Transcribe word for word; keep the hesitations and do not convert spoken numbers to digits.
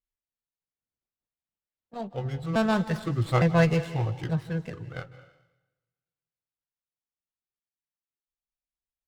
なんか水菜なんてすぐ栽培できそうな気がするけどね。